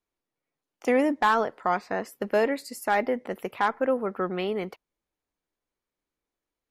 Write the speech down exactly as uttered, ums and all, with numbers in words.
Through the ballot process, the voters decided that the capital would remain in